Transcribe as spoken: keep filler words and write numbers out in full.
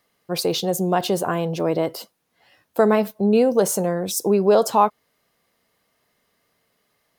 conversation as much as I enjoyed it. For my new listeners, we will talk